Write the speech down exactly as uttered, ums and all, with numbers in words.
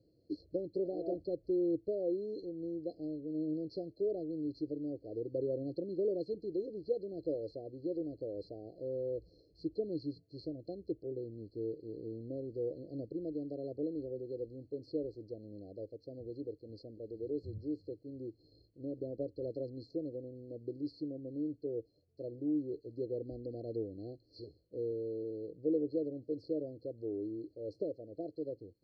Abbiamo trovato anche poi, mi da, non c'è ancora, quindi ci fermiamo qua, dovrebbe arrivare un altro amico. Allora sentite, io vi chiedo una cosa, vi chiedo una cosa, eh, siccome ci, ci sono tante polemiche eh, in merito, eh, no, prima di andare alla polemica voglio chiedervi un pensiero su Gianni Minà, dai, facciamo così perché mi sembra doveroso e giusto, e quindi noi abbiamo aperto la trasmissione con un bellissimo momento tra lui e Diego Armando Maradona. Sì. Eh, volevo chiedere un pensiero anche a voi. eh, Stefano, parto da te.